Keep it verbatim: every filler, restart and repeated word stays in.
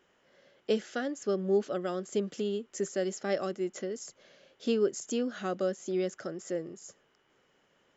if funds were moved around simply to satisfy auditors he would still harbour serious concerns